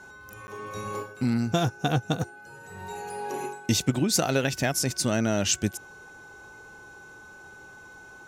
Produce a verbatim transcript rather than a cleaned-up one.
Ich begrüße alle recht herzlich zu einer Spitze.